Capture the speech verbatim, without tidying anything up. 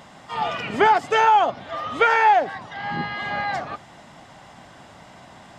Vers terre! Vers!